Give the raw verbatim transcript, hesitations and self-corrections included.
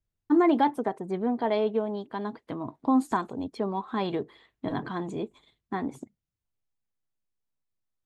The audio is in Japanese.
あんまりガツガツ自分から営業に行かなくても、コンスタントに注文入るような感じなんですね。